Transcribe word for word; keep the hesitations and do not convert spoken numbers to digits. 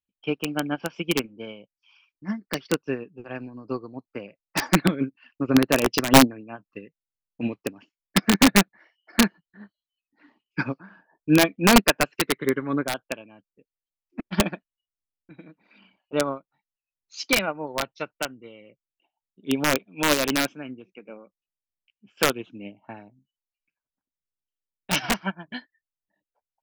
経験がなさすぎるんで、なんか一つドラえもんの道具持って、あの、臨めたら一番いいのになって思ってます。そう。な、なんか助けてくれるものがあったらなって。でも、試験はもう終わっちゃったんで、いもう、もうやり直せないんですけど、そうですね、はい。